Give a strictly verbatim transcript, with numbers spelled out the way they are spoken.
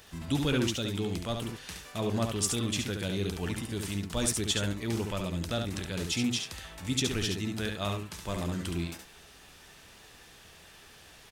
După reușita din două mii patru, a urmat o strălucită carieră politică, fiind paisprezece ani europarlamentar, dintre care cinci vicepreședinte al Parlamentului